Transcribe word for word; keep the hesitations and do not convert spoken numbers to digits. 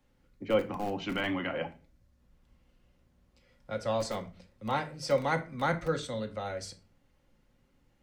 if you like the whole shebang, we got you. That's awesome. My so my my personal advice